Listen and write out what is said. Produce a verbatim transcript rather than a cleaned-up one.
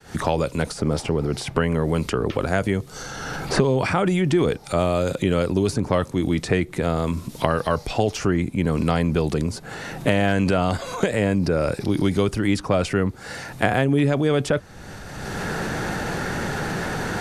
We call that next semester, whether it's spring or winter or what have you. So how do you do it? Uh, you know, at Lewis and Clark, we, we take um, our, our paltry, you know, nine buildings, and uh, and uh, we, we go through each classroom, and we have we have a check.